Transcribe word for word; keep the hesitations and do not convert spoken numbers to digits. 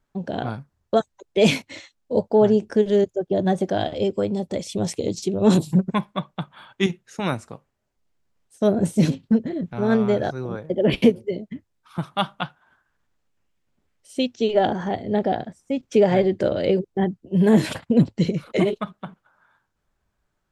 なんか、はわーってい。はい。怒り狂うときはなぜか英語になったりしますけど、自分は。え、そうなんですか？そうなんですよ。なんでああー、だすごい。とか言って、はスイッチがは、なんか、スイッチが入い。ると英語にな、なるので、